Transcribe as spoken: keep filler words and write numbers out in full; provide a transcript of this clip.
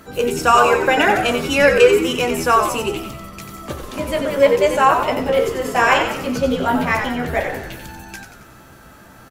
Install your printer, and here is the install C D. You can simply lift this off and put it to the side to continue unpacking your printer.